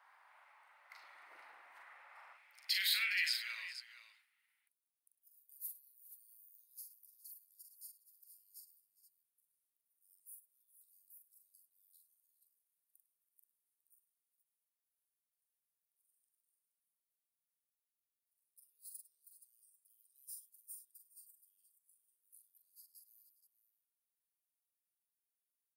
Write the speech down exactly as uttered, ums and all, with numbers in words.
Two Sundays ago.